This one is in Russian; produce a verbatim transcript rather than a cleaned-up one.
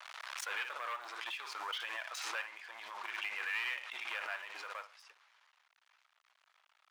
Совет обороны заключил соглашение о создании механизма укрепления доверия и региональной безопасности.